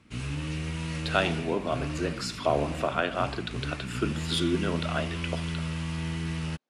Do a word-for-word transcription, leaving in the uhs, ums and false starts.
Taimur war mit sechs Frauen verheiratet und hatte fünf Söhne und eine Tochter.